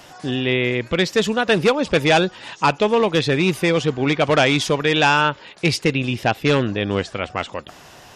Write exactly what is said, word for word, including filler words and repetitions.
le prestes una atención especial a todo lo que se dice o se publica por ahí sobre la esterilización de nuestras mascotas.